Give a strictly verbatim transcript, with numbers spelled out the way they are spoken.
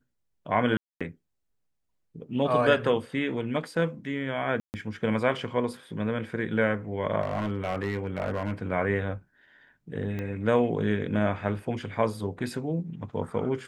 عامل الايه. نقطة اه بقى يعني. التوفيق والمكسب دي عادي، مش مشكلة، ما زعلش خالص ما دام الفريق لعب وعمل اللي عليه واللاعيبة عملت اللي عليها. إيه، لو إيه، ما حلفهمش الحظ وكسبوا ما توفقوش